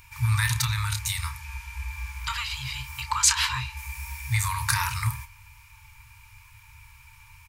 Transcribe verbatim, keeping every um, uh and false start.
Umberto De Martino. Dove vivi e cosa fai? Vivo a Locarno.